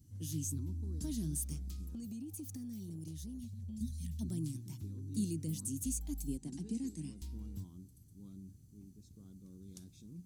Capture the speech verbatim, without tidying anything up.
Жизнь. Пожалуйста, наберите в тональном режиме номер абонента или дождитесь ответа оператора.